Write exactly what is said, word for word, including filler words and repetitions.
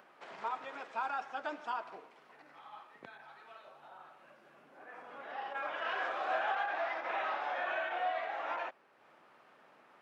मामले में सारा सदन साथ हो।